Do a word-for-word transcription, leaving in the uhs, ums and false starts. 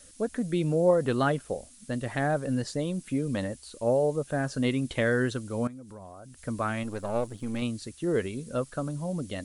What could be more delightful than to have in the same few minutes all the fascinating terrors of going abroad, combined with all the humane security of coming home again?